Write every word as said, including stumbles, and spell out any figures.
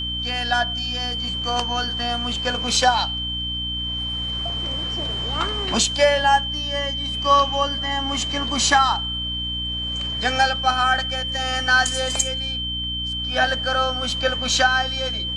कहलाती है, जिसको बोलते हैं मुश्किल कुशा। मुश्किल आती है जिसको बोलते हैं मुश्किल कुशा। जंगल पहाड़ कहते हैं नाज़ अली अली, इसकी हल करो मुश्किल कुशा अली अली।